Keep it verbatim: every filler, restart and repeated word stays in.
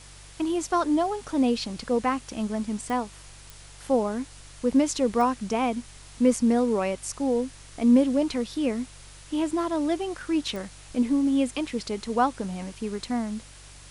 and he has felt no inclination to go back to England himself. For, with Mister Brock dead, Miss Milroy at school, and Midwinter here, he has not a living creature in whom he is interested to welcome him if he returned.